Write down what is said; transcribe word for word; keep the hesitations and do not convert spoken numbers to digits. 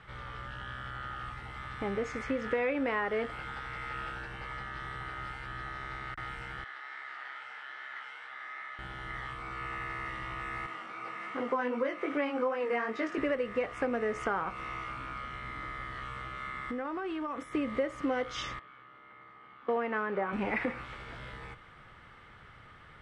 And this is, he's very matted. I'm going with the grain going down just to be able to get some of this off. Normally you won't see this much going on down here.